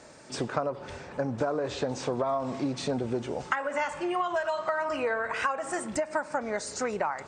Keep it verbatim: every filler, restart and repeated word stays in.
to kind of embellish and surround each individual. I was asking you a little earlier, how does this differ from your street art?